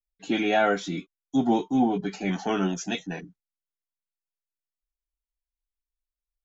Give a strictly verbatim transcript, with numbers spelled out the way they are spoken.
peculiarity, Ubbo Ubbo became Hornung's nickname.